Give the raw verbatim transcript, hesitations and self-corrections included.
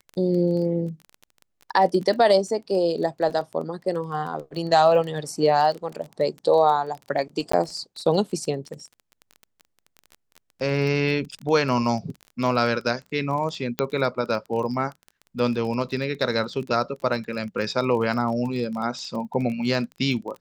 Mm, ¿A ti te parece que las plataformas que nos ha brindado la universidad con respecto a las prácticas son eficientes? Eh, bueno, no, no, la verdad es que no. Siento que la plataforma donde uno tiene que cargar sus datos para que la empresa lo vean a uno y demás son como muy antiguas.